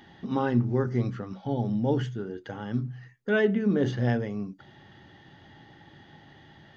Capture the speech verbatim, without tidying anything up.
mind working from home most of the time, but I do miss having